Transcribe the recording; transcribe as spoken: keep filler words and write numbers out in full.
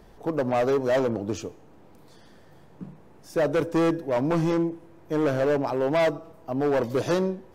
ku dhammaaday magaalada muqdisho sidaa darteed waa muhiim in la helo macluumaad ama warbixin